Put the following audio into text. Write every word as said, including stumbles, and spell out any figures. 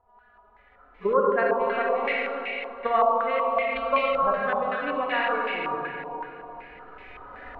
क्रोध करने लगे तो अपने को धर्म मित्री बना देते हैं।